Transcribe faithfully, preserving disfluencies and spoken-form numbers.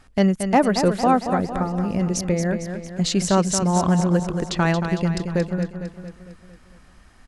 And it's and ever, ever so far, cried Polly in despair, as she saw the small underlip of the child begin to quiver.